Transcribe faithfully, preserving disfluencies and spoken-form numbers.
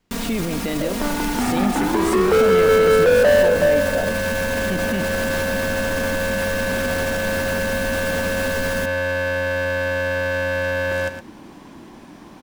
entendeu? Sim, se possível também, eu conheço dessa forma aí, cara.